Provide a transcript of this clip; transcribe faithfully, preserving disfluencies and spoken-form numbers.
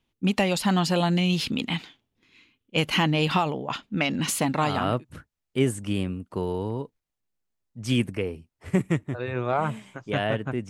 Mitä jos hän on sellainen ihminen, että hän ei halua mennä sen rajan? आप इस game को जीत गए। अरे वाह यार, तू